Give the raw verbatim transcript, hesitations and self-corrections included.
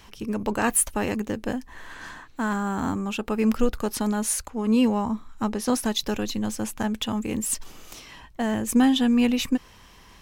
takiego bogactwa, jak gdyby. A może powiem krótko, co nas skłoniło, aby zostać tą rodziną zastępczą, więc z mężem mieliśmy